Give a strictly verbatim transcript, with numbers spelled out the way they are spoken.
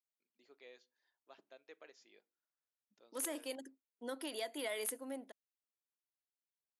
dijo que es bastante parecido. Entonces, vos sabés que no, no quería tirar ese comentario.